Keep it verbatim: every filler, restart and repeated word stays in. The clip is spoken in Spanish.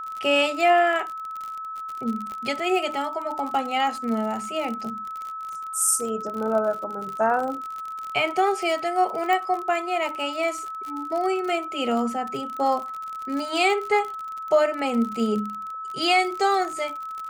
que ella, yo te dije que tengo como compañeras nuevas, ¿cierto? Sí, tú me lo habías comentado. Entonces yo tengo una compañera que ella es muy mentirosa, tipo, miente por mentir. Y entonces